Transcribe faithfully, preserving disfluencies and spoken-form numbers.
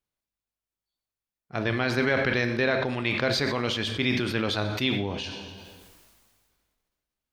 Además debe aprender a comunicarse con los espíritus de los antiguos.